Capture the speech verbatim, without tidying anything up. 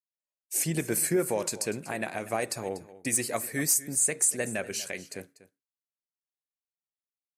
Viele befürworteten eine Erweiterung, die sich auf höchstens sechs Länder beschränkte.